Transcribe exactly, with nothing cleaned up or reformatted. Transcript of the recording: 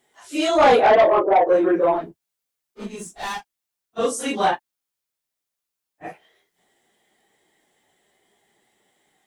I feel like I don't want that labor going. He's mostly black.